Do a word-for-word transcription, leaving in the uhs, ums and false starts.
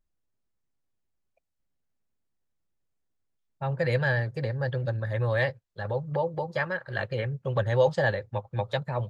Không, cái điểm mà cái điểm mà trung bình mà hệ mười ấy là bốn bốn bốn chấm á, là cái điểm trung bình hệ bốn sẽ là được một một chấm không.